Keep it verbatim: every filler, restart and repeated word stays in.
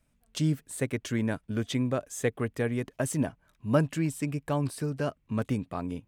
Chief ꯁꯦꯀ꯭ꯔꯦꯇꯔꯤꯅ ꯂꯨꯆꯤꯡꯕ secretariat ꯑꯁꯤꯅ ꯃꯟꯇ꯭ꯔꯤꯁꯤꯡꯒꯤ ꯀꯥꯎꯟꯁꯤꯜꯗ ꯃꯇꯦꯡ ꯄꯥꯡꯉꯤ꯫